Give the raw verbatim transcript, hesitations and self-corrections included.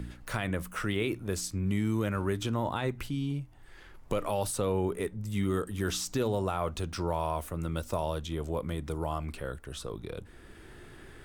kind of create this new and original I P, but also it you're you're still allowed to draw from the mythology of what made the ROM character so good.